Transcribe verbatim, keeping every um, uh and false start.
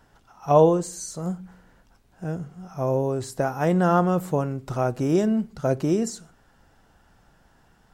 aus, äh, aus der Einnahme von Dragen, Drages